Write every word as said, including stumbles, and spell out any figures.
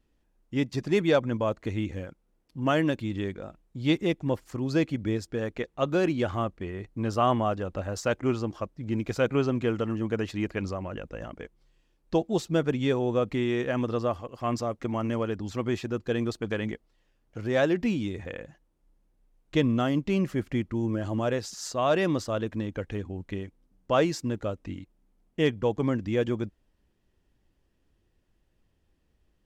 یہ جتنی بھی آپ نے بات کہی ہے مائنڈ نہ کیجیے گا، یہ ایک مفروضے کی بیس پہ ہے کہ اگر یہاں پہ نظام آ جاتا ہے سیکولرزم خط یعنی کہ سیکولرزم کے الٹرنیٹیو کہتے ہیں شریعت کا نظام آ جاتا ہے یہاں پہ، تو اس میں پھر یہ ہوگا کہ احمد رضا خان صاحب کے ماننے والے دوسروں پہ شدت کریں گے، اس پہ کریں گے۔ ریالٹی یہ ہے کہ نائنٹین ففٹی ٹو میں ہمارے سارے مسالک نے اکٹھے ہو کے بائیس نکاتی ایک ڈاکومنٹ دیا جو کہ